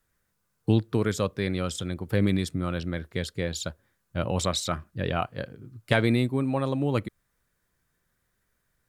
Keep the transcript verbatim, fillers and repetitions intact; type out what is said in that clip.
kulttuurisotiin, joissa niin kuin feminismi on esimerkiksi keskeisessä osassa ja, ja, ja kävi niin kuin monella muullakin